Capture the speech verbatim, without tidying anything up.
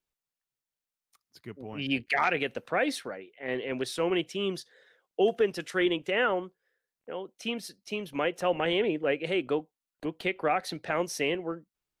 That's a good point. You got to get the price right. And and with so many teams open to trading down, you know, teams teams might tell Miami, like, hey, go go kick rocks and pound sand. We're